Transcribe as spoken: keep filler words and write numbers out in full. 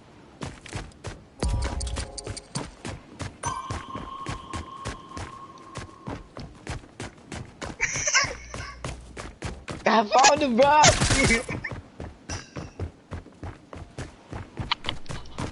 I found the bro.